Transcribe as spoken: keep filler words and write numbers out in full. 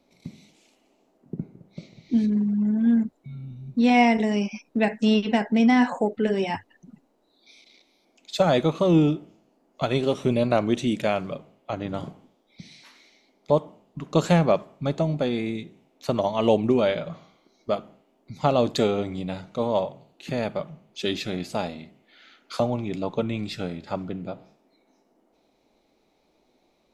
อืมอืมแย่เลยแบบนี้แบบไม่น่าคบเลยอ่ะใช่ก็คืออันนี้ก็คือแนะนำวิธีการแบบอันนี้เนาะลดก็แค่แบบไม่ต้องไปสนองอารมณ์ด้วยอะแบบถ้าเราเจออย่างนี้นะก็แค่แบบเฉยๆใส่เขาหงุดหงิดเราก็นิ่งเฉยทำเป็นแบบ